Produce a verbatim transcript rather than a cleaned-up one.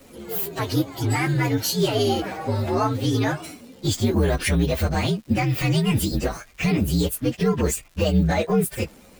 Vergibt die Mama Lucia um morgen wieder? Ist Ihr Urlaub schon wieder vorbei? Dann verlängern Sie ihn doch. Können Sie jetzt mit Globus, denn bei uns tritt